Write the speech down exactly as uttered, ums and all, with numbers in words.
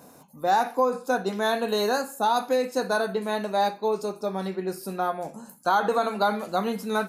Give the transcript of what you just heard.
వ్యాకోచ demand లేదా సాపేక్ష ధర డిమాండ్ వ్యాకోచోత్సవం అని పిలుస్తున్నాము. థర్డ్ మనం గమనించిన